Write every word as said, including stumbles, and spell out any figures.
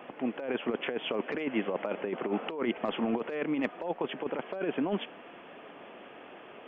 puntare sull'accesso al credito da parte dei produttori, ma sul lungo termine poco si potrà fare se non si